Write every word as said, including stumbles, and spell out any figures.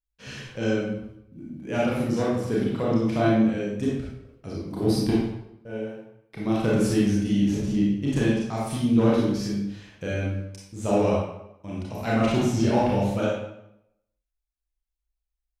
ähm, er hat dafür gesorgt, dass der Bitcoin so einen kleinen äh, Dip, also einen großen Dip, äh, gemacht hat. Deswegen sind die, sind die internetaffinen Leute ein bisschen äh, sauer. Und auf einmal stoßen sie auch drauf, weil